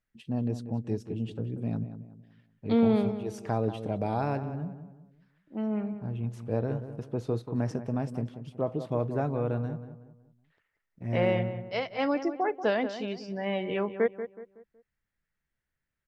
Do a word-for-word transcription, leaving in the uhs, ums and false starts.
né, nesse contexto que a gente está vivendo. Aí, consumo de escala de trabalho, né? Hum. A gente espera que as pessoas comecem a ter mais tempo para os próprios hobbies agora, né? É, é, é muito importante isso, né? Eu